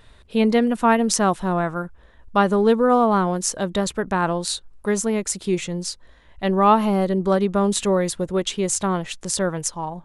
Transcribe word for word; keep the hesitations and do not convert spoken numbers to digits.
He indemnified himself, however, by the liberal allowance of desperate battles, grisly executions, and raw head and bloody bone stories with which he astonished the servants' hall.